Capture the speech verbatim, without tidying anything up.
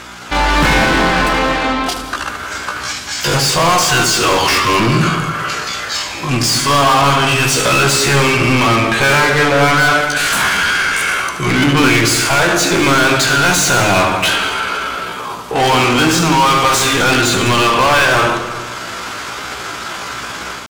Das war's jetzt auch schon. Und zwar habe ich jetzt alles hier unten in meinem Keller gelagert. Und übrigens, falls ihr mal Interesse habt und wissen wollt, was ich alles immer dabei habe,